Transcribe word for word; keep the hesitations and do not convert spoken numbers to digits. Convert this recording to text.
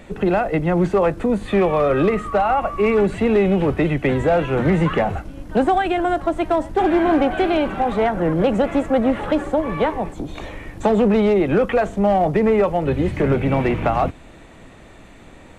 Ce prix-là, eh bien, vous saurez tout sur les stars et aussi les nouveautés du paysage musical. Nous aurons également notre séquence Tour du monde des télés étrangères, de l'exotisme du frisson garanti. Sans oublier le classement des meilleures ventes de disques, le bilan des parades.